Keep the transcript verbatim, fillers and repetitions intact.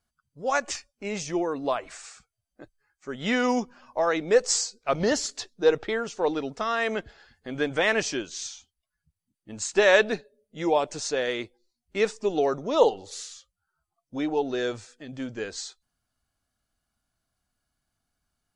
What is your life? For you are a mist, a mist that appears for a little time and then vanishes. Instead, you ought to say, if the Lord wills, we will live and do this